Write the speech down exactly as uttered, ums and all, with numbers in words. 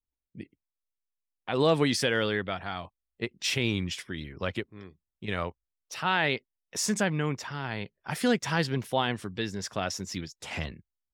I love what you said earlier about how it changed for you. Like it, mm. you know, Ty, since I've known Ty, I feel like Ty's been flying for business class since he was ten.